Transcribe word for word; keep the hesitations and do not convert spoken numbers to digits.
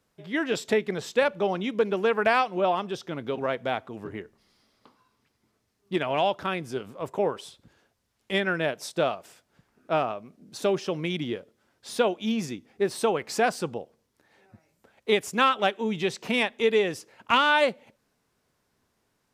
you're just taking a step going, you've been delivered out, and well, I'm just going to go right back over here. You know, and all kinds of, of course, internet stuff, um, social media. So easy. It's so accessible. It's not like, oh, you just can't. It is, I